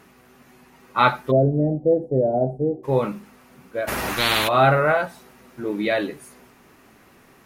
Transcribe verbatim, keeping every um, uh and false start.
Actualmente se hace con gabarras fluviales.